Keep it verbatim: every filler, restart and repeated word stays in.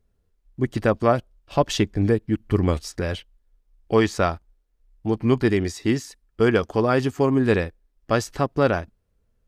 Bu kitaplar hap şeklinde yutturmak ister. Oysa mutluluk dediğimiz his öyle kolaycı formüllere, basit haplara,